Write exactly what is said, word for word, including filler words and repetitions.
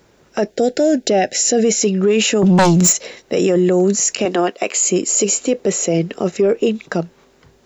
A total debt servicing ratio means that your loans cannot exceed sixty percent of your income.